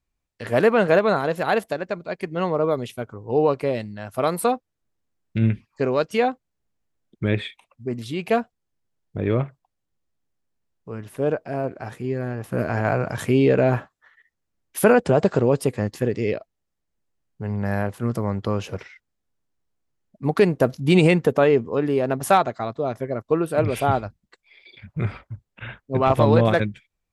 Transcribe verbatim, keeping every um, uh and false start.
غالبا غالبا عارف عارف ثلاثة متأكد منهم، الرابع مش فاكره. هو كان فرنسا، امم. كرواتيا، ماشي. بلجيكا، ايوه. والفرقة الأخيرة الفرقة الأخيرة الفرقة الثلاثة كرواتيا كانت فرقة إيه من ألفين وتمنتاشر؟ ممكن أنت تديني هنت؟ طيب قول لي، أنا بساعدك على طول على فكرة، في كل سؤال بساعدك انت وبفوت طماع لك. انت.